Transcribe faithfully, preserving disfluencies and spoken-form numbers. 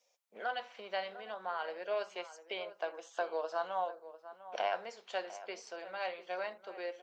Non è finita nemmeno male, però si è spenta questa cosa, no? Eh, a me succede spesso che magari mi frequento per